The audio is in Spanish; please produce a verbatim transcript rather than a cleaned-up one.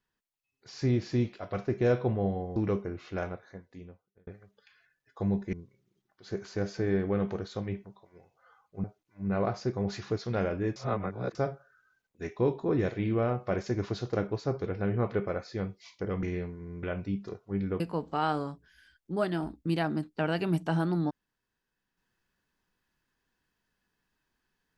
Sí, sí, aparte queda como duro que el flan argentino. Eh, es como que se, se hace, bueno, por eso mismo, como una, una base, como si fuese una galleta amarga de coco y arriba parece que fuese otra cosa, pero es la misma preparación, pero bien blandito, es muy Qué loco. copado. Bueno, mira, me- la verdad que me estás dando un